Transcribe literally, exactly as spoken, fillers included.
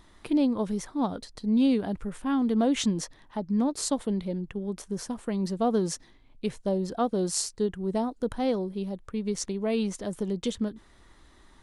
quickening of his heart to new and profound emotions had not softened him towards the sufferings of others, if those others stood without the pale he had previously raised as the legitimate.